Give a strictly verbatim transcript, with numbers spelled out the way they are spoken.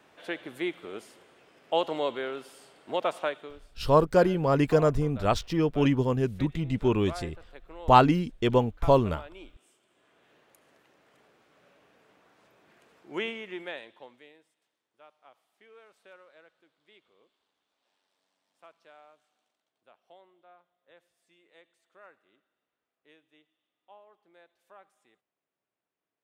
সরকারি মালিকানাধীন রাষ্ট্রীয় পরিবহনের দুটি ডিপো রয়েছে, পালি এবং Falna. is the ultimate flagship